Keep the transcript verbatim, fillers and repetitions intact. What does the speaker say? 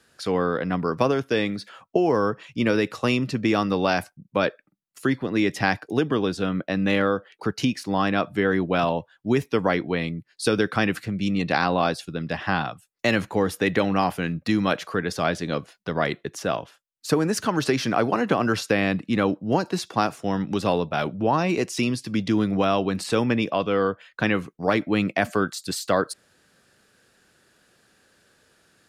or a number of other things, or, you know, they claim to be on the left, but frequently attack liberalism, and their critiques line up very well with the right wing. So they're kind of convenient allies for them to have. And of course, they don't often do much criticizing of the right itself. So in this conversation, I wanted to understand, you know, what this platform was all about, why it seems to be doing well when so many other kind of right-wing efforts to start